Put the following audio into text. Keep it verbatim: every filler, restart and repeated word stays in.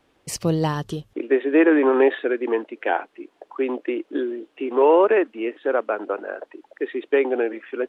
Sfollati. Il desiderio di non essere dimenticati, quindi il timore di essere abbandonati, che si spengono i riflettori